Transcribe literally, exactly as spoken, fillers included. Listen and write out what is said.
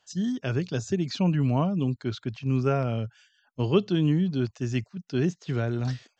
parti avec la sélection du mois, donc euh, ce que tu nous as euh, retenu de tes écoutes estivales.